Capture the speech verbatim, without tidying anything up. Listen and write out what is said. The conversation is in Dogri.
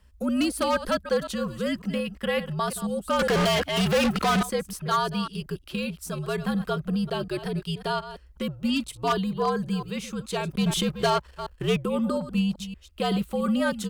उन्नी सौ ठत्तर च विल्क ने क्रेग मासुओका कन्नै इवेंट कान्सेप्ट्स नांऽ दी इक खेढ संवर्धन कंपनी दा गठन कीता ते बीच वालीबाल दी विश्व चैम्पियनशिप दा रेडोंडो बीच, कैलिफोर्निया च